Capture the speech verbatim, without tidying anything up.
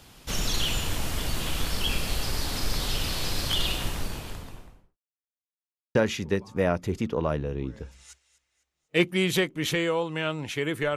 Şiddet veya tehdit olaylarıydı. Ekleyecek bir şey olmayan Şerif Yardımcı